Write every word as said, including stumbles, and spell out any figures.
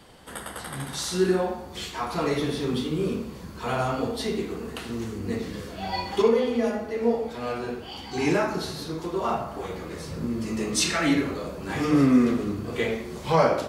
質量、たくさん練習するうちに体もついてくるんです、うんね、どれにやっても必ずリラックスすることはポイントです、うん、全然力入れることはないです、うん、OK？ はい。